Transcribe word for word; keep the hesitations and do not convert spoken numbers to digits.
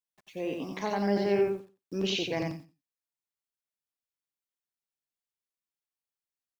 in Kalamazoo, Michigan.